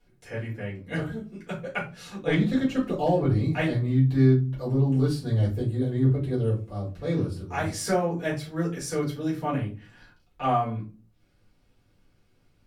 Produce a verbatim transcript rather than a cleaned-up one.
anything. like, well, you took a trip to Albany I, and you did a little listening. I think you, you put together a, a playlist. I so that's really so it's really funny. Um,